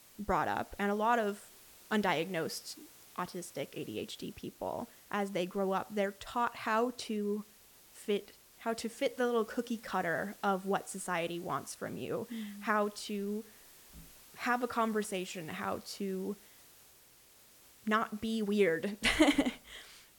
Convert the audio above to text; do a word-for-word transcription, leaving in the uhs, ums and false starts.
brought up, and a lot of undiagnosed autistic A D H D people, as they grow up, they're taught how to fit how to fit the little cookie cutter of what society wants from you, mm. how to have a conversation, how to not be weird.